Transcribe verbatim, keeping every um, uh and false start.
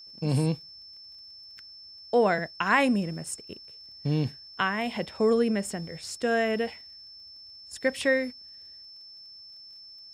Mm-hmm. Or I made a mistake. Mm. I had totally misunderstood Scripture.